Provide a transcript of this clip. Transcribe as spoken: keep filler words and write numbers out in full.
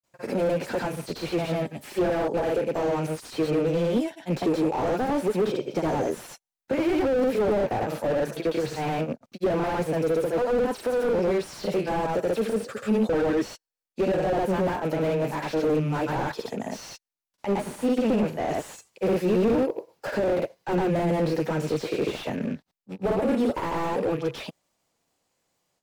community constitution feel like it belongs to me and to all of us, which it does. But it didn't really feel like that before. As like you were saying, you know, my sense was like, oh, that's for lawyers to figure out, that's for the Supreme Court. You know, that's not something that's actually my document. And speaking of this, if you could amend the Constitution, what would you add or would change?